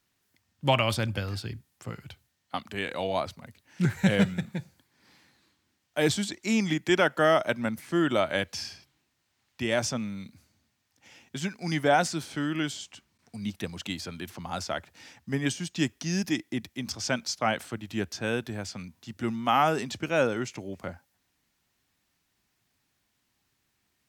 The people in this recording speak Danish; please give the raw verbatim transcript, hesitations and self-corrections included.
Hvor der også er en badescene, for øvrigt. Jamen, det overrasker mig ikke. øhm, og jeg synes egentlig, det der gør, at man føler, at det er sådan... Jeg synes, universet føles... Unikt er måske sådan lidt for meget sagt. Men jeg synes, de har givet det et interessant strejf, fordi de har taget det her sådan... De er blevet meget inspireret af Østeuropa.